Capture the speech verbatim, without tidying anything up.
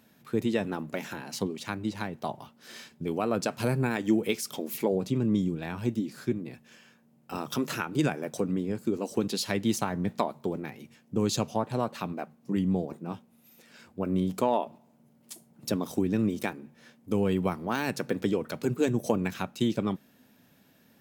เพื่อที่จะนำไปหาโซลูชันที่ใช่ต่อหรือว่าเราจะพัฒนา ยู เอ็กซ์ ของ Flow ที่มันมีอยู่แล้วให้ดีขึ้นเนี่ยคำถามที่หลายๆคนมีก็คือเราควรจะใช้ดีไซน์เมธอดตัวไหนโดยเฉพาะถ้าเราทำแบบรีโมทเนาะวันนี้ก็จะมาคุยเรื่องนี้กันโดยหวังว่าจะเป็นประโยชน์กับเพื่อนๆทุกคนนะครับที่กำลัง